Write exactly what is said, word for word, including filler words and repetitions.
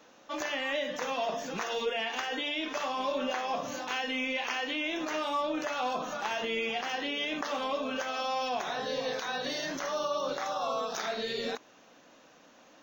مولا علی مولا علی علی مولا علی علی مولا علی علی مولا علی